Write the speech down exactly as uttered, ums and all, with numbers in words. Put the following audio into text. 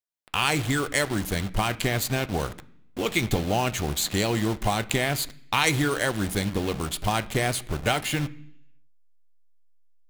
I Hear Everything Podcast Network. Looking to launch or scale your podcast? I Hear Everything delivers podcast production,